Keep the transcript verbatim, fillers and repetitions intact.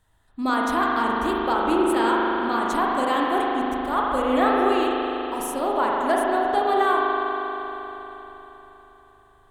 माझ्या आर्थिक बाबींचा माझ्या करांवर इतका परिणाम होईल असं वाटलंच नव्हतं मला.